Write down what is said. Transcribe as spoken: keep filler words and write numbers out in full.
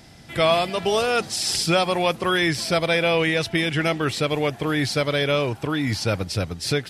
On the blitz, seven one three, seven eight zero, E S P N, your number, seven one three, seven eight zero, three seven seven six.